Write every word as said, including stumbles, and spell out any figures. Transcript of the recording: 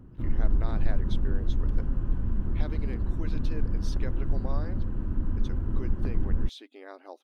You have not had experience with it. Having an inquisitive and skeptical mind, it's a good thing when you're seeking out health